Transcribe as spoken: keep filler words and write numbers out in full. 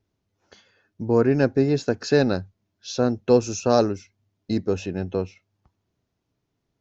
Μπορεί να πήγε στα ξένα, σαν τόσους άλλους, είπε ο συνετός.